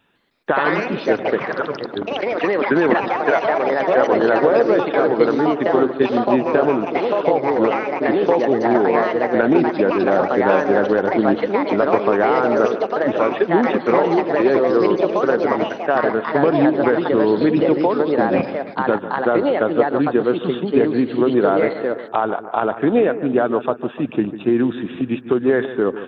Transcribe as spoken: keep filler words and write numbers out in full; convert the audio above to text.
tanti si aspettano, tenevano, siamo nella guerra e siamo veramente quello che siamo il fuoco, il fuoco la nebbia della, della, della guerra, quindi la propaganda, i falsi luci, però direi che loro potrebbero attaccare verso Mariupol, verso Melitopol, da, da, da Zaporizia verso sud e addirittura mirare alla, alla Crimea, quindi hanno fatto sì che, che i russi si distogliessero